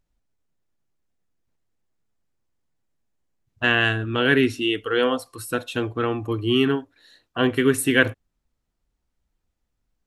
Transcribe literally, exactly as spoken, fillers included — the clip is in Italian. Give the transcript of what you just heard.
Eh, magari sì, proviamo a spostarci ancora un pochino. Anche questi cartoni.